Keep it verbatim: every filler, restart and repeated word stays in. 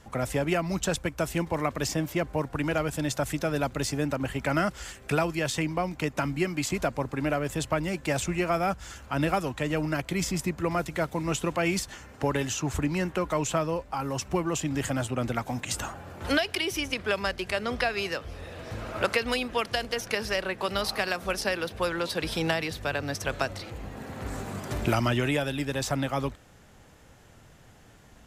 Había mucha expectación por la presencia por primera vez en esta cita de la presidenta mexicana, Claudia Sheinbaum, que también visita por primera vez España y que a su llegada ha negado que haya una crisis diplomática con nuestro país por el sufrimiento causado a los pueblos indígenas durante la conquista. No hay crisis diplomática, nunca ha habido. Lo que es muy importante es que se reconozca la fuerza de los pueblos originarios para nuestra patria. La mayoría de líderes han negado